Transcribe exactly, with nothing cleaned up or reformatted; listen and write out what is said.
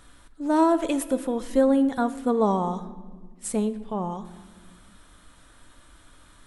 Love is the fulfilling of the law. Saint Paul.